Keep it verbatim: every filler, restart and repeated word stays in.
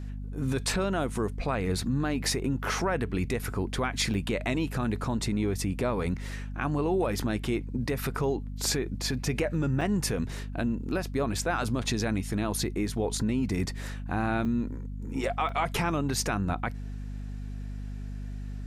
the turnover of players makes it incredibly difficult to actually get any kind of continuity going, and will always make it difficult to, to, to get momentum. And let's be honest, that as much as anything else, it is what's needed. Um, yeah, I, I can understand that. I